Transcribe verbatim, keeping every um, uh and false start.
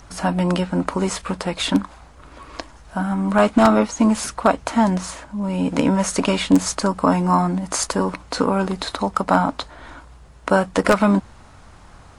I've been given police protection. Um, right now everything is quite tense. We, the investigation is still going on. It's still too early to talk about. But the government